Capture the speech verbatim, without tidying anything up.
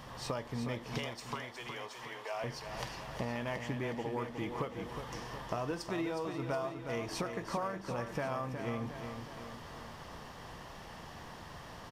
so I can so make hands-free videos for you guys and actually be able to work the equipment. Uh, this video is about a circuit card that I found in